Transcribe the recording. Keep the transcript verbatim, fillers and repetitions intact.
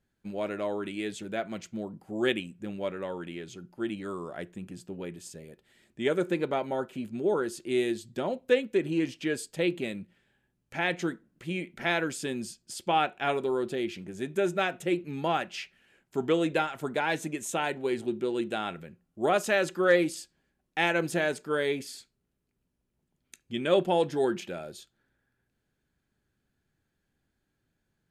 than what it already is, or that much more gritty than what it already is, or grittier, I think is the way to say it. The other thing about Markieff Morris is don't think that he has just taken Patrick P- Patterson's spot out of the rotation, because it does not take much for Billy Don- for guys to get sideways with Billy Donovan. Russ has grace. Adams has grace. You know Paul George does.